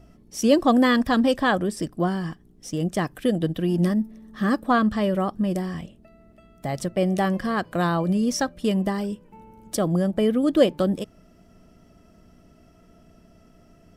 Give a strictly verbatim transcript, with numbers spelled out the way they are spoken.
เสียงของนางทำให้ข้ารู้สึกว่าเสียงจากเครื่องดนตรีนั้นหาความไพเราะไม่ได้แต่จะเป็นดังข้ากล่าวนี้สักเพียงใดเจ้าเมืองไปรู้ด้วยตนเอง